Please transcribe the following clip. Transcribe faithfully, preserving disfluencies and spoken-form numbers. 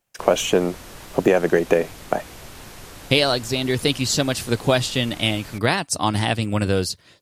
question. Hope you have a great day. Bye. Hey, Alexander, thank you so much for the question, and congrats on having one of those